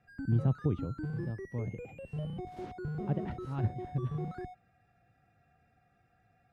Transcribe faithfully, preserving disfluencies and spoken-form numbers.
ミサっぽいでしょ。ミサっぽい。あれあ